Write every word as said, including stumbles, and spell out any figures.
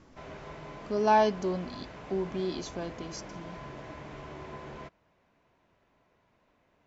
Gulai Daun Ubi IS very tasty